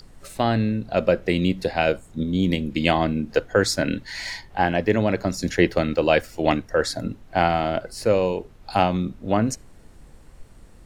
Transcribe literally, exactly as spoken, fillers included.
fun, uh, but they need to have meaning beyond the person. And I didn't want to concentrate on the life of one person. Uh, so um, once